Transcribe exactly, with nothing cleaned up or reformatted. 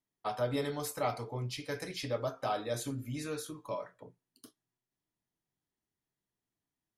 Viene mostrato con cicatrici da battaglia sul viso e sul corpo.